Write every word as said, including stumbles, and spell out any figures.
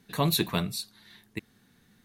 consequence